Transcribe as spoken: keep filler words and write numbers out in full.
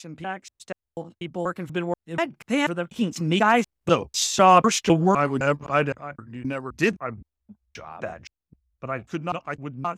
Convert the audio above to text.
some people working for the work. They have the kings me guys. So, saw first to work. I would never, I, I never did my job, but I could not, I would not